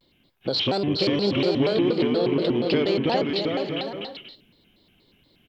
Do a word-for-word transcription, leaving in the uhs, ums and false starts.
The sun came into the world in order to pay back.